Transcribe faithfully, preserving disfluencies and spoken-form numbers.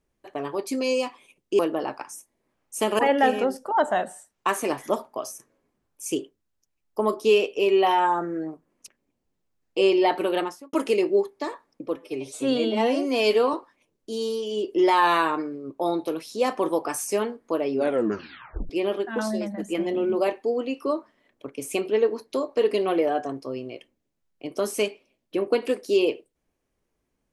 hasta las ocho y media y vuelve a la casa. Hacer las dos Porque cosas. hace las dos cosas, sí. Como que en la, mm, en la programación porque le gusta y porque le genera Sí, dinero y la mm, odontología por vocación, por ayudar a los que tiene ah, recursos y se bueno, atiende en un sí. lugar público porque siempre le gustó, pero que no le da tanto dinero. Entonces, yo encuentro que